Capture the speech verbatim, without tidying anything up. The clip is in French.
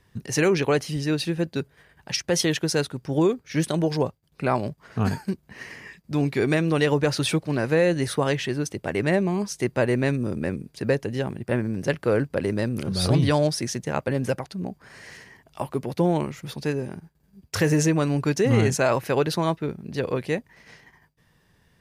Et c'est là où j'ai relativisé aussi le fait de ah, je suis pas si riche que ça, parce que pour eux, je suis juste un bourgeois, clairement. Ouais. Donc même dans les repères sociaux qu'on avait, des soirées chez eux, c'était pas les mêmes, hein. C'était pas les mêmes, même c'est bête à dire, mais pas les mêmes alcools, pas les mêmes bah ambiances, oui. et cetera, pas les mêmes appartements. Alors que pourtant, je me sentais très aisé moi de mon côté, ouais. et ça a fait redescendre un peu, dire ok.